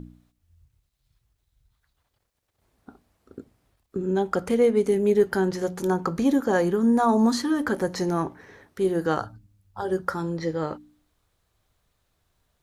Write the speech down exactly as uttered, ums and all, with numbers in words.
なんかテレビで見る感じだとなんかビルがいろんな面白い形のビルがある感じが。